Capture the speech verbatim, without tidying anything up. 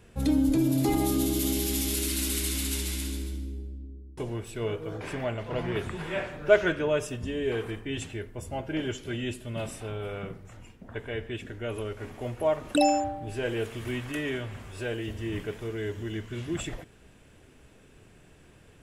Чтобы все это максимально прогреть. Так родилась идея этой печки. Посмотрели, что есть у нас э, такая печка газовая, как Компар. Взяли оттуда идею, взяли идеи, которые были в предыдущих.